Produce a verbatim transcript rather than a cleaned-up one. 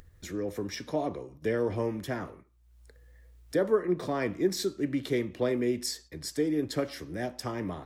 Israel from Chicago, their hometown. Deborah and Klein instantly became playmates and stayed in touch from that time on.